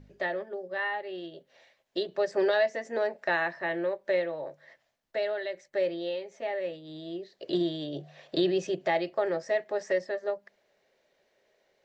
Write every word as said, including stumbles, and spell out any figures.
visitar un lugar y, y pues uno a veces no encaja, ¿no? Pero, pero la experiencia de ir y, y visitar y conocer, pues eso es lo